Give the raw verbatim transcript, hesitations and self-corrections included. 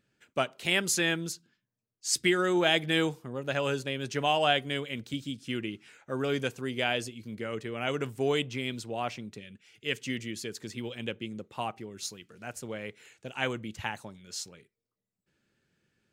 But Cam Sims, Spiro Agnew, or whatever the hell his name is, Jamal Agnew, and Kiki Cutie are really the three guys that you can go to. And I would avoid James Washington if Juju sits, because he will end up being the popular sleeper. That's the way that I would be tackling this slate.